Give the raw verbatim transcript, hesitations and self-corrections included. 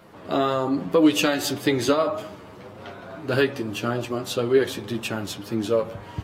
Um, but we changed some things up. The heat didn't change much, so we actually did change some things up.